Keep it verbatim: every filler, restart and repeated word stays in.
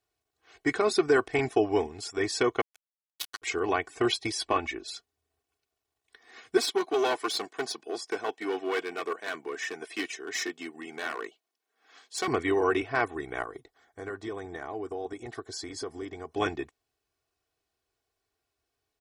Because of their painful wounds, they soak up Scripture like thirsty sponges. This book will offer some principles to help you avoid another ambush in the future should you remarry. Some of you already have remarried and are dealing now with all the intricacies of leading a blended